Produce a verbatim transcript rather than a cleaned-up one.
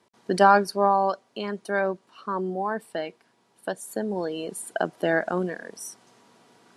The dogs were all anthropomorphic facsimiles of their owners.